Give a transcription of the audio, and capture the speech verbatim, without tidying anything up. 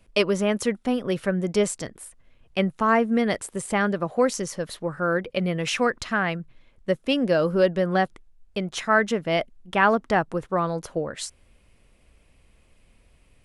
It was answered faintly from the distance. In five minutes the sound of a horse's hoofs were heard, and in a short time the Fingo who had been left in charge of it galloped up with Ronald's horse.